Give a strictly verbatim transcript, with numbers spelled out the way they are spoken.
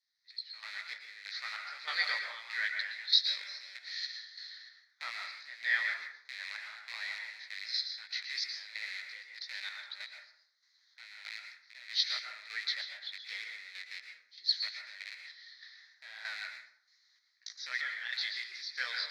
Just trying to get into the front. I've only got one direct damage spell. Um, and now with, you know, my, my friends can't shoot this down there and dead the turn after. Um, I'm struggling to reach out to actually get him, which is frustrating. Um, so I go magic, it spells